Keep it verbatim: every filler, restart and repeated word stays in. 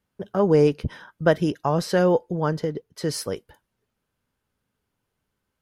awake, but he also wanted to sleep.